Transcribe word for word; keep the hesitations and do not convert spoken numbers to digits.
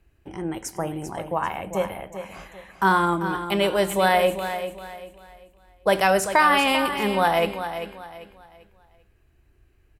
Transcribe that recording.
and explaining like why I did it. Um, um, and it was and like, it was like, like, like I was like crying I was crying and like, and like